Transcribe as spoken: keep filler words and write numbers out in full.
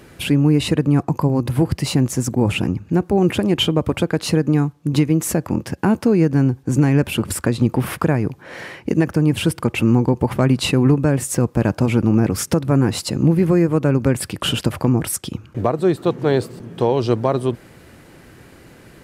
Przyjmuje średnio około dwa tysiące zgłoszeń. Na połączenie trzeba poczekać średnio dziewięć sekund, a to jeden z najlepszych wskaźników w kraju. Jednak to nie wszystko, czym mogą pochwalić się lubelscy operatorzy numeru sto dwanaście, mówi wojewoda lubelski Krzysztof Komorski. Bardzo istotne jest to, że bardzo